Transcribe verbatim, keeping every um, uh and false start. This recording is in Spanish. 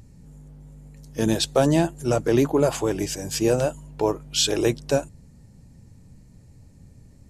En España, la película fue licenciada por Selecta.